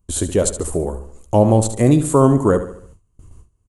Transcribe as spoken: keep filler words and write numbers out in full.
suggest before. Almost any firm grip